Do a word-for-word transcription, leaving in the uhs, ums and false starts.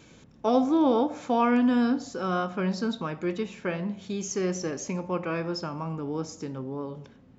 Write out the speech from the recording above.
although foreigners uh for instance my British friend he says that Singapore drivers are among the worst in the world